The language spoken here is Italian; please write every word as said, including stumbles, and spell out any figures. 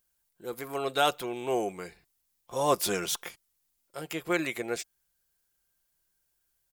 Le avevano dato un nome, Ozersk. Anche quelli che nascevano